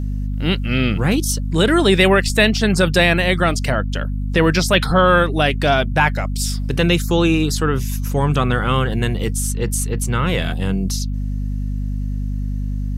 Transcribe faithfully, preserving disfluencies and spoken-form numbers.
Mm-mm. Right? Literally, they were extensions of Diana Agron's character. They were just like her, like uh, backups. But then they fully sort of formed on their own, and then it's it's it's Naya, and